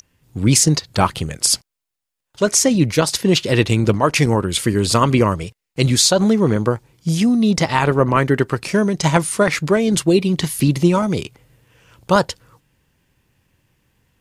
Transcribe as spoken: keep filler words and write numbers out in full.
Recent documents. Let's say you just finished editing the marching orders for your zombie army, and you suddenly remember you need to add a reminder to procurement to have fresh brains waiting to feed the army. But